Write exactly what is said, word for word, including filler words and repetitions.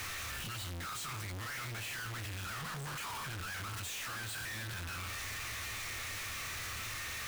This is not something great I'm going to share with you. I remember we're talking tonight about the stress and, and uh,